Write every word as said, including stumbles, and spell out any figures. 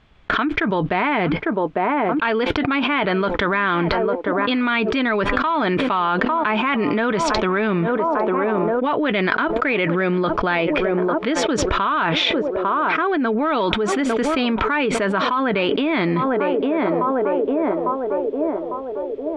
Comfortable bed. Comfortable bed. I lifted my head and looked around. I looked around. In my dinner with Colin fog, I hadn't noticed the room. Noticed the room. What would an upgraded room look like? This was posh. How in the world was this the same price as a Holiday Inn? Holiday Inn. Holiday Inn. Holiday Inn.